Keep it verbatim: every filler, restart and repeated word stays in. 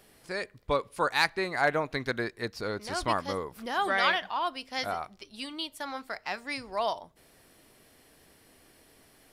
it, but for acting, I don't think that it, it's a, it's no, a smart because, move. No, right? Not at all, because uh, you need someone for every role.